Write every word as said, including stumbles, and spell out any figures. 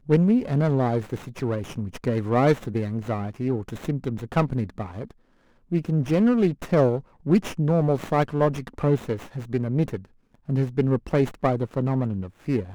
When we analyze the situation which gave rise to the anxiety or to symptoms accompanied by it, we can generally tell which normal psychological process has been omitted and has been replaced by the phenomenon of fear.